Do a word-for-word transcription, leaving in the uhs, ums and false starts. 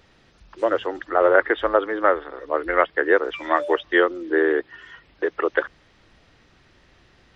Bueno, son, la verdad es que son las mismas las mismas que ayer. Es una cuestión de, de proteger